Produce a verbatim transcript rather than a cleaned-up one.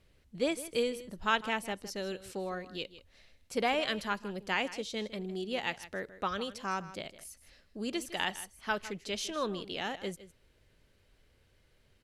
This is the podcast episode for you. Today, I'm talking with dietitian and media expert Bonnie Taub Dix. We discuss how traditional media is